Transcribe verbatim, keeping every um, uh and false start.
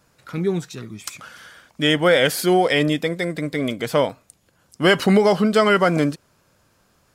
강병숙 씨 읽으십시오. 네이버의 에스오엔이 땡땡땡땡님께서 왜 부모가 훈장을 받는지